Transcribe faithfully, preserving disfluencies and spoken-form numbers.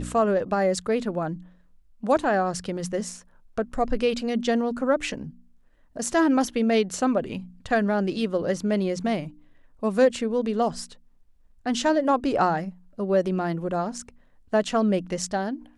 follow it by as great a one. What I ask him is this, but propagating a general corruption. A stand must be made somebody, turn round the evil as many as may, or virtue will be lost. And shall it not be I, a worthy mind would ask, that shall make this stand?